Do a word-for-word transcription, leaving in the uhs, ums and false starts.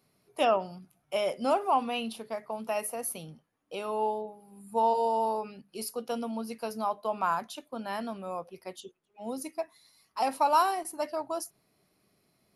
Então, eh, normalmente o que acontece é assim, eu vou escutando músicas no automático, né, no meu aplicativo de música, aí eu falo: "Ah, essa daqui eu gos"